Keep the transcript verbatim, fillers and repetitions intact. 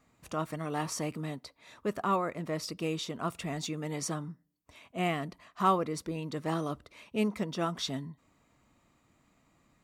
off in our last segment with our investigation of transhumanism and how it is being developed in conjunction